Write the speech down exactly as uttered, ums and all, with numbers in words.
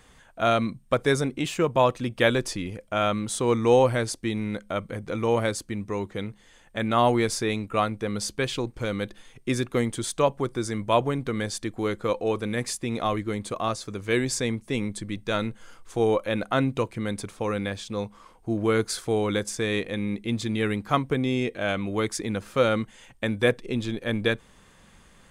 Um, but there's an issue about legality. Um, so a law has been uh, a law has been broken, and now we are saying grant them a special permit. Is it going to stop with the Zimbabwean domestic worker, or the next thing are we going to ask for the very same thing to be done for an undocumented foreign national who works for, let's say, an engineering company, um, works in a firm, and that engine and that